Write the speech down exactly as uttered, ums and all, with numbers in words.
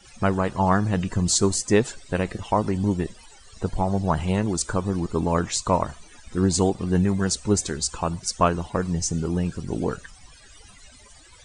My right arm had become so stiff that I could hardly move it. The palm of my hand was covered with a large scar, the result of the numerous blisters caused by the hardness and the length of the work.